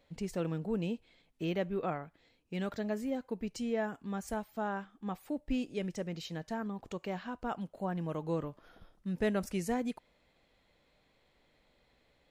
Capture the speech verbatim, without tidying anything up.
tisa ulimwenguni A W R inayokutangazia kupitia masafa mafupi ya mita bendi ishirini na tano kutokea hapa mkoani Morogoro. Mpendwa msikilizaji,